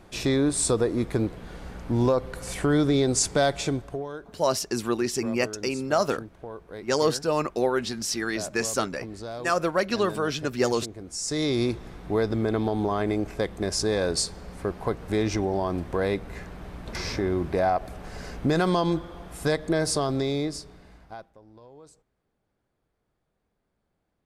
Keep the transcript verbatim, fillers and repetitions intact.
Shoes so that you can look through the inspection port. Plus is releasing yet another right Yellowstone here. Origin series that this Sunday. Now the regular version the of Yellowstone can see where the minimum lining thickness is for quick visual on brake shoe depth. Minimum thickness on these at the lowest